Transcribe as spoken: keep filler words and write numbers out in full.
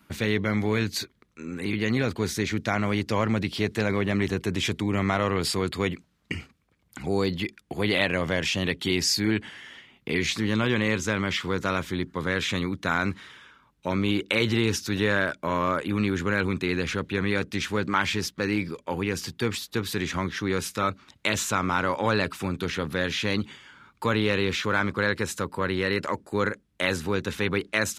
fejében volt. Ugye nyilatkozta is utána, hogy itt a harmadik hét tényleg, ahogy említetted is, a túron már arról szólt, hogy, hogy, hogy erre a versenyre készül, és ugye nagyon érzelmes volt Alaphilippe a verseny után, ami egyrészt ugye a júniusban elhunyt édesapja miatt is volt, másrészt pedig, ahogy azt több, többször is hangsúlyozta, ez számára a legfontosabb verseny karrierje során, amikor elkezdte a karrierét, akkor ez volt a fejében, hogy ezt